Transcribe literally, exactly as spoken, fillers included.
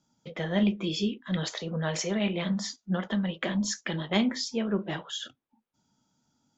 Objecte de litigi en els tribunals israelians, nord-americans, canadencs i europeus.